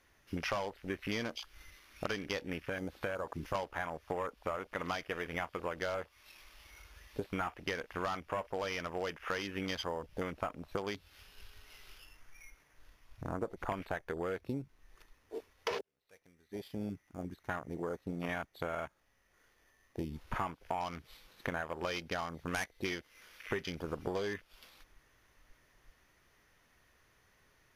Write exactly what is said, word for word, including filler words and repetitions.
controls for this unit. I didn't get any thermostat or control panel for it, so I just got to make everything up as I go. Just enough to get it to run properly and avoid freezing it or doing something silly. I've got the contactor working. Second position, I'm just currently working out uh, the pump on. It's going to have a lead going from active, bridging to the blue.